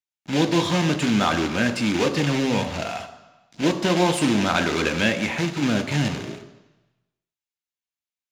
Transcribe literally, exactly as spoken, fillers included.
وضخامة المعلومات وتنوعها، والتواصل مع العلماء حيثما كانوا.